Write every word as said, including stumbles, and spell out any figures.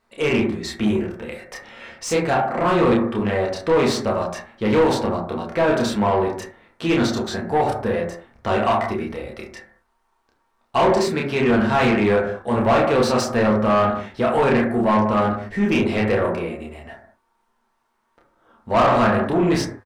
erityispiirteet sekä rajoittuneet, toistavat ja joustamattomat käytösmallit, kiinnostuksen kohteet tai aktiviteetit. Autismikirjon häiriö on vaikeusasteeltaan ja oirekuvaltaan hyvin heterogeeninen. Varhainen tunnist-